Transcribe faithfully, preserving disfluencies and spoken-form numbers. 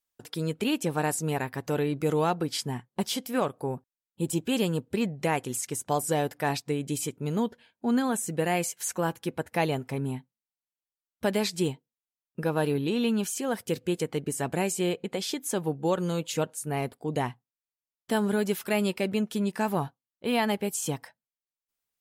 не третьего размера, которые беру обычно, а четверку. И теперь они предательски сползают каждые десять минут, уныло собираясь в складки под коленками. «Подожди», — говорю Лиле, не в силах терпеть это безобразие и тащиться в уборную черт знает куда. «Там вроде в крайней кабинке никого, я на пять сек».